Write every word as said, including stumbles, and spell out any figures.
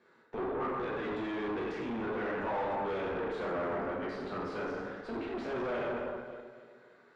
the work that they do, the team that they're involved with, et cetera. That makes a ton of sense. So can you say that